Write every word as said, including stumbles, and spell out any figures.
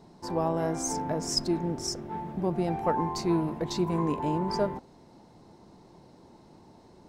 As well as, as students will be important to achieving the aims of